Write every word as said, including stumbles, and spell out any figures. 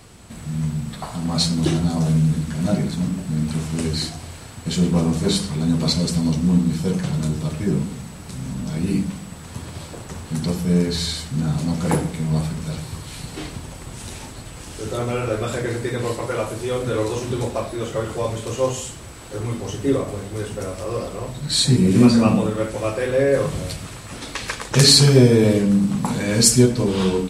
jamás hemos ganado en, en Canarias, ¿no? Entonces, eso es baloncesto. El año pasado estamos muy, muy cerca de ganar el partido, allí. Entonces, nada, no creo que nos va a afectar. De todas maneras, la imagen que se tiene por parte de la afición de los dos últimos partidos que habéis jugado amistosos es muy positiva, muy, muy esperanzadora, ¿no? Sí. Y más se va a poder ver por la tele, o sea... Es, eh, es cierto